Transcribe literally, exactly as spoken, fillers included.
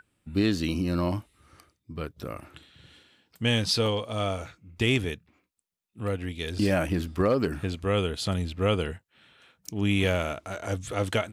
busy, you know. But uh, man, so uh, David Rodriguez, yeah, his brother, his brother, Sonny's brother. We, uh, I've, I've gotten